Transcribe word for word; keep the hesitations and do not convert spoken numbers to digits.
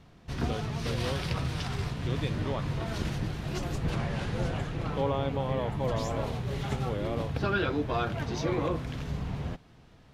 人人有有点乱。哆啦 A 梦 ，Hello， 扣了 ，Hello， 轻轨 ，Hello。上面两五百，几千盒。